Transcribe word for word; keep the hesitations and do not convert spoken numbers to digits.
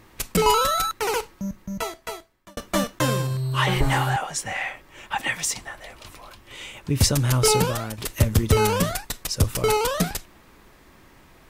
I didn't know that was there. I've never seen that there before. We've somehow survived every time so far.